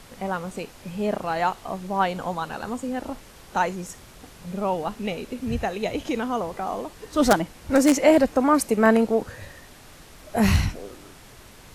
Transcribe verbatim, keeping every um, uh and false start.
elämäsi herra ja vain oman elämäsi herra. Tai siis rouva, neiti, mitä liian ikinä haluakaan olla. Susani? No siis ehdottomasti mä niinku... Äh,